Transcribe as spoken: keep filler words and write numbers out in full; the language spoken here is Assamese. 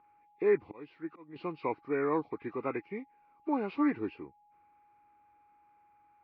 এই ভইচ ৰিকগনিশ্যন ছফ্টৱেৰৰ সঠিকতা দেখি মই আচৰিত হৈছো